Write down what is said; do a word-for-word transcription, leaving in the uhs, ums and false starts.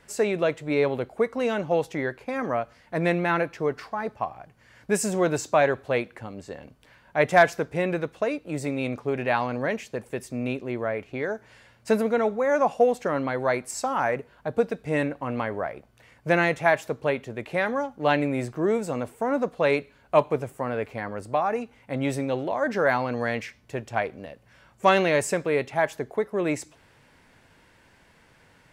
Say you'd like to be able to quickly unholster your camera and then mount it to a tripod. This is where the Spyder plate comes in. I attach the pin to the plate using the included Allen wrench that fits neatly right here. Since I'm going to wear the holster on my right side, I put the pin on my right. Then I attach the plate to the camera, lining these grooves on the front of the plate up with the front of the camera's body and using the larger Allen wrench to tighten it. Finally, I simply attach the quick release